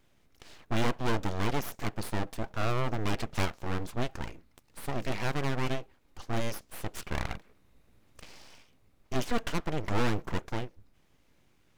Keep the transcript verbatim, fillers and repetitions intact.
We upload the latest episode to all the major platforms weekly, so if you haven't already, please subscribe. Is your company growing quickly?